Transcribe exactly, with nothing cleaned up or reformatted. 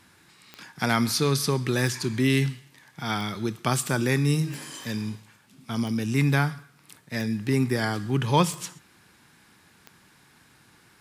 And I'm so, so blessed to be uh, with Pastor Lenny and Mama Melinda and being their good host.